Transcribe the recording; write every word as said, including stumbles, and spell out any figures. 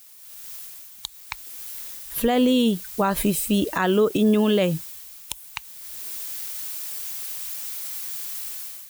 Fleli wafifi alo inyule.